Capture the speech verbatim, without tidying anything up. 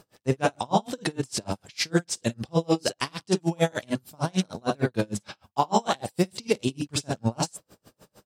They've got all the good stuff, shirts and polos, activewear, and fine leather goods, all at fifty to eighty percent less